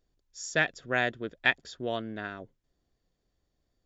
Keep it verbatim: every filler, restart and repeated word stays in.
Set red with x one now.